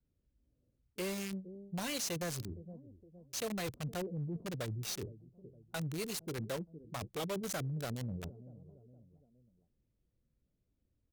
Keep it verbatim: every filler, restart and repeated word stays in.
E, मा एसे गाज्रि? सेवनाय फान्थाव एम्बुफोर बायदिसो। आं बे रेस्टुरेन्टाव माब्लाबाबो जामुं जानाय नंला।